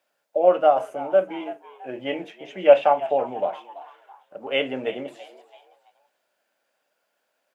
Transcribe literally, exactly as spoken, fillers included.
Orada aslında bir yeni çıkmış bir yaşam formu var. Bu Elysium dediğimiz